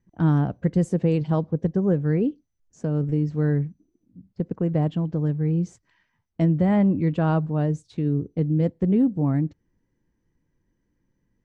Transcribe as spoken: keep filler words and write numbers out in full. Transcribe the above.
uh, participate, help with the delivery. So these were typically vaginal deliveries. And then your job was to admit the newborn